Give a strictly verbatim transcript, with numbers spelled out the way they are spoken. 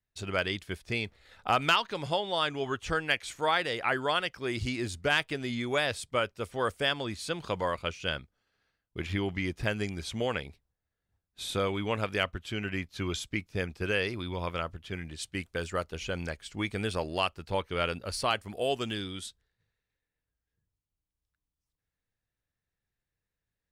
at about eight fifteen. Uh, Malcolm Hoenlein will return next Friday. Ironically, he is back in the U S, but uh, for a family simcha, Baruch Hashem, which he will be attending this morning. So we won't have the opportunity to uh, speak to him today. We will have an opportunity to speak Bezrat Hashem next week, and there's a lot to talk about. And aside from all the news,